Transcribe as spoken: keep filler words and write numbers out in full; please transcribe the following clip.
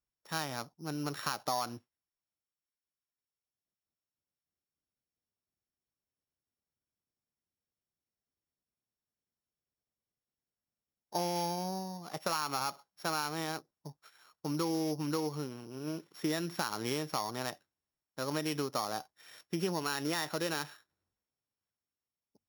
ใช่ครับ มัน มันขาดตอน อ๋อ Aslam เหรอครับ? Aslam ใช่ไหมครับ? โอ้ ผมดู ผมดูถึงซีซัน สาม ซีซัน สอง เนี่ยแหละ แล้วก็ไม่ได้ดูต่อแล้ว จริง ๆ ผมอ่านนิยายเขาด้วยนะ